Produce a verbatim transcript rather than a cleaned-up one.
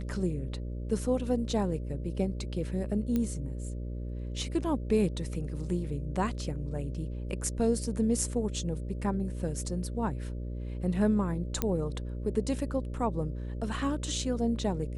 cleared, the thought of Angelica began to give her uneasiness. She could not bear to think of leaving that young lady exposed to the misfortune of becoming Thurston's wife, and her mind toiled with the difficult problem of how to shield Angelica